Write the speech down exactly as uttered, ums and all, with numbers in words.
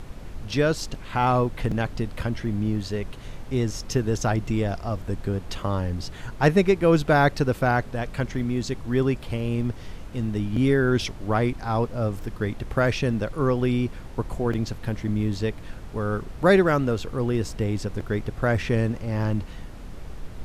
just how connected country music is to this idea of the good times. I think it goes back to the fact that country music really came in the years right out of the Great Depression. The early recordings of country music were right around those earliest days of the Great Depression, and